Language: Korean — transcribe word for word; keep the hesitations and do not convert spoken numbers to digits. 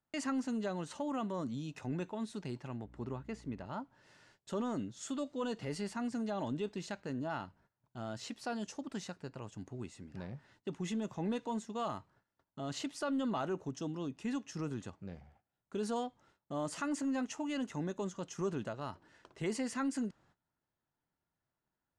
상승장을 서울 한번 이 경매 건수 데이터를 한번 보도록 하겠습니다. 저는 수도권의 대세 상승장은 언제부터 시작됐냐? 어, 십사 년 초부터 시작됐다고 좀 보고 있습니다. 네. 이제 보시면 경매 건수가 어, 십삼 년 말을 고점으로 계속 줄어들죠. 네. 그래서 어, 상승장 초기에는 경매 건수가 줄어들다가 대세 상승